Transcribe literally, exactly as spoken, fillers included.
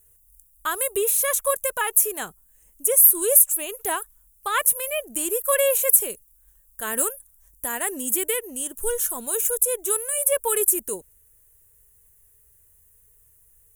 আমি বিশ্বাস করতে পারছি না যে সুইস ট্রেনটা পাঁচ মিনিট দেরি করে এসেছে, কারণ তারা নিজেদের নির্ভুল সময়সূচির জন্যই যে পরিচিত।